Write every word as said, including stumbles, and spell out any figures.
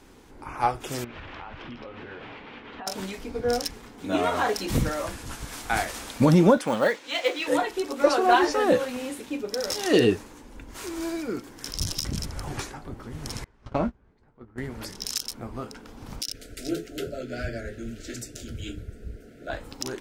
How can I keep a girl? How can you keep a girl? No. You know how to keep a girl. Alright. When he wants one, right? Yeah, if you want to keep a girl, God knows what he needs to keep a girl. Yeah. Oh, stop agreeing. Huh? Stop agreeing with it. No, look. What, what a guy gotta do just to keep you? Like, what